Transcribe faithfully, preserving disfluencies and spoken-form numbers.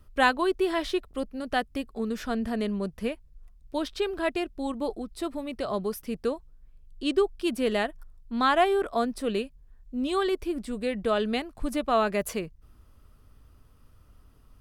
প্রাগৈতিহাসিক প্রত্নতাত্ত্বিক অনুসন্ধানের মধ্যে পশ্চিম ঘাটের পূর্ব উচ্চভূমিতে অবস্থিত ইদুক্কি জেলার মারায়ুর অঞ্চলে নিওলিথিক যুগের ডলমেন খুঁজে পাওয়া গেছে।